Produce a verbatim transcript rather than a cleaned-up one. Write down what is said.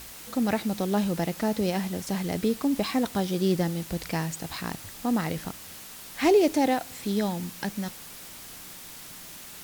عليكم ورحمة الله وبركاته. يا أهلا وسهلا بكم في حلقة جديدة من بودكاست أبحاث ومعرفة. هل يا ترى في يوم أثناء